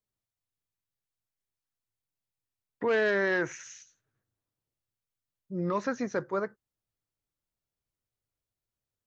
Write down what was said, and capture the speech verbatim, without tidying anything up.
Pues no sé si se puede,